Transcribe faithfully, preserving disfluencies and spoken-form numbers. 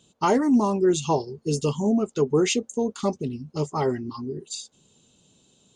Ironmongers Hall is the home of the Worshipful Company of Ironmongers.